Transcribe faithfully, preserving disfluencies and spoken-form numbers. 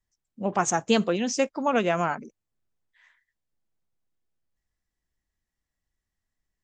o pasatiempo, yo no sé cómo lo llamaría.